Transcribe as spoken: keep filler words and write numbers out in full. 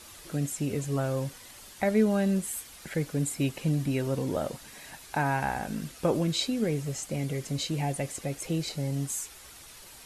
frequency is low. Everyone's frequency can be a little low. Um, but when she raises standards and she has expectations,